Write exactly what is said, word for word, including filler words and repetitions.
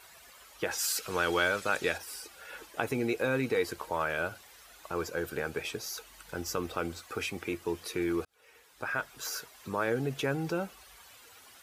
Yes, am I aware of that? Yes. I think in the early days of choir, I was overly ambitious and sometimes pushing people to perhaps my own agenda.